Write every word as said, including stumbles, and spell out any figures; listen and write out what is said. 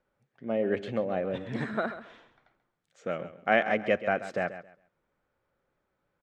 my original island. So I, I get that step.